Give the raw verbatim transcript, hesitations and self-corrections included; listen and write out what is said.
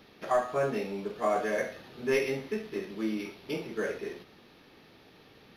are funding the project, they insisted we integrate it.